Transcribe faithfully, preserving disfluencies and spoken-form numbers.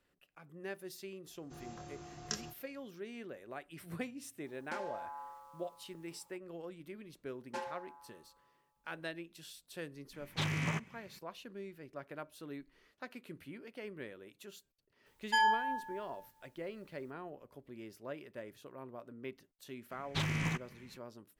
I've never seen something, because it feels really like you've wasted an hour watching this thing. All you're doing is building characters, and then it just turns into a fucking vampire slasher movie, like an absolute, like a computer game, really. It just, because it reminds me of a game came out a couple of years later, Dave, sort of around about the mid two thousands, two thousand three, two thousand